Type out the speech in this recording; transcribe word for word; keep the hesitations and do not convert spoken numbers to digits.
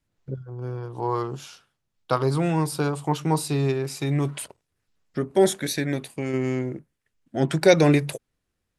Euh, ouais, je- t'as raison, hein, ça, franchement, c'est, c'est notre. Je pense que c'est notre. euh, En tout cas, dans les trois.